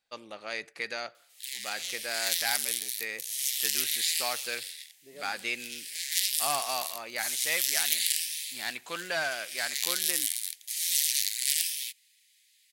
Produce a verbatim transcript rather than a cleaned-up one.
توصل لغايه كده، وبعد كده تعمل ت- تدوس ستارتر، دي جامده. بعدين اه اه اه يعني شايف يعني يعني كل يعني كل ال-